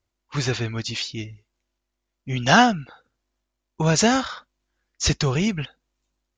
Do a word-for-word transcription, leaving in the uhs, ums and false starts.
Vous avez modifié… une âme ? Au hasard ? C'est horrible.